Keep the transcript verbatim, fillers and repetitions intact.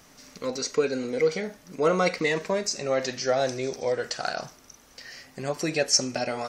I'll just put it in the middle here. One of my command points in order to draw a new order tile. And hopefully get some better ones.